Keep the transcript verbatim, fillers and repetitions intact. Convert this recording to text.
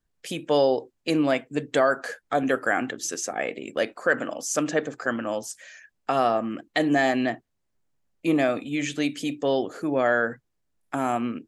people in like the dark underground of society, like criminals, some type of criminals. Um, and then, you know, usually people who are um,